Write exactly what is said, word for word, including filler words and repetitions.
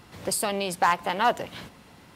the Sunnis backed another.